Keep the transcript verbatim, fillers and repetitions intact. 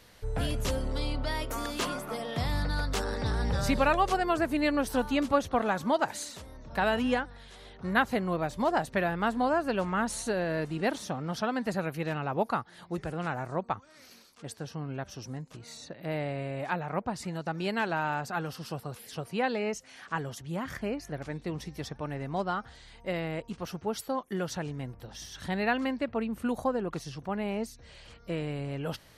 Si por algo podemos definir nuestro tiempo es por las modas. Cada día nacen nuevas modas, pero además modas de lo más eh, diverso. No solamente se refieren a la boca, uy, perdón, a la ropa. Esto es un lapsus mentis. Eh, a la ropa, sino también a, las, a los usos sociales, a los viajes. De repente un sitio se pone de moda. Eh, y, por supuesto, los alimentos. Generalmente por influjo de lo que se supone es eh, los